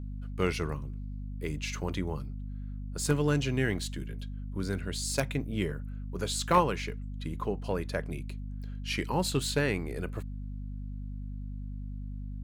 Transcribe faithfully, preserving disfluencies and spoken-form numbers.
Bergeron, age twenty-one, a civil engineering student who was in her second year with a scholarship to École Polytechnique. She also sang in a